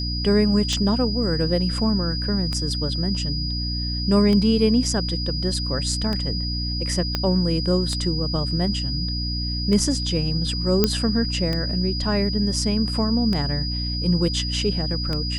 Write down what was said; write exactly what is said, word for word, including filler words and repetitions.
during which not a word of any former occurrences was mentioned, nor indeed any subject of discourse started, except only those two above mentioned, Missus James rose from her chair and retired in the same formal manner in which she had approached.